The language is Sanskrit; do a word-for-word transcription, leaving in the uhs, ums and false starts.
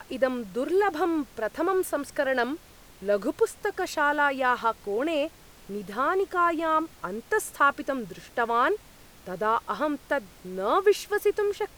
इदं दुर्लभं प्रथमं संस्करणं लघुपुस्तकशालायाः कोणे निधानिकायाम् अन्तःस्थापितं दृष्टवान् तदा अहं तत् न विश्वसितुं शक्तवान्।